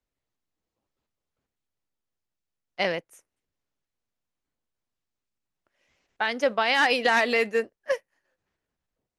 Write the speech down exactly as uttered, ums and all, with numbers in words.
Evet. Bence bayağı ilerledin.